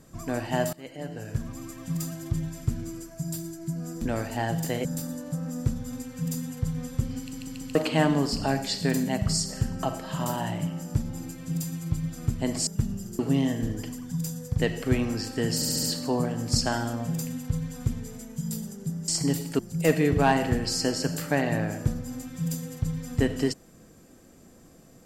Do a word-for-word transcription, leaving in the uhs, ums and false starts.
nor have they ever, nor have they. The camels arch their necks up high, and see the wind that brings this foreign sound. Sniff the. Every rider says a prayer that this